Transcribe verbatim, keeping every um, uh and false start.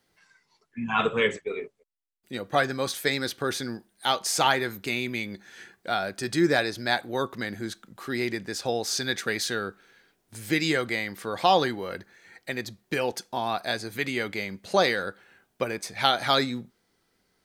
Now the player's ability. You know, probably the most famous person outside of gaming uh, to do that is Matt Workman, who's created this whole Cinetracer video game for Hollywood, and it's built uh, as a video game player, but it's how how you